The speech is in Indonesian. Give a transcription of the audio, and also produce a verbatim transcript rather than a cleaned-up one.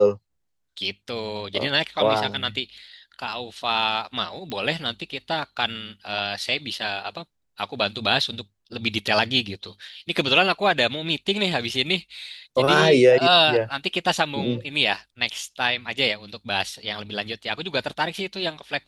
Gitu. Jadi Oh, nanti kalau wah, misalkan nanti Kak Aufa mau, boleh nanti kita akan, eh, saya bisa apa? Aku bantu bahas untuk lebih detail lagi gitu. Ini kebetulan aku ada mau meeting nih habis ini. Jadi wah iya iya eh, iya. nanti kita sambung Mm-mm. ini ya, next time aja ya untuk bahas yang lebih lanjut ya. Aku juga tertarik sih itu yang ke flag